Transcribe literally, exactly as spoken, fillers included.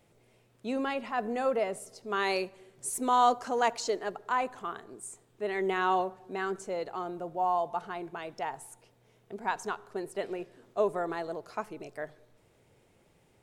You might have noticed my small collection of icons that are now mounted on the wall behind my desk, and perhaps not coincidentally over my little coffee maker.